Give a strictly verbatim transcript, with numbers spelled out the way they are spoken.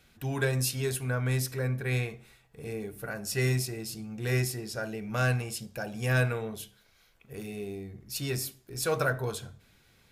cultura en sí es una mezcla entre eh, franceses, ingleses, alemanes, italianos. Eh, sí, es, es otra cosa.